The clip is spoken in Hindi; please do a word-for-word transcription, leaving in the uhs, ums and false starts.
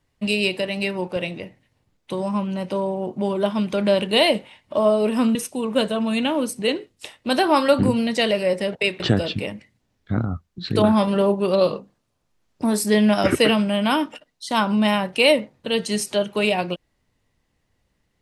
ये करेंगे वो करेंगे। तो हमने तो बोला, हम तो डर गए। और हम स्कूल खत्म हुई ना उस दिन, मतलब हम लोग हम्म, घूमने चले गए थे पेपर अच्छा अच्छा। करके। हाँ, सही तो बात। हम लोग अ, उस दिन अ, फिर हमने ना शाम में आके रजिस्टर को ही आग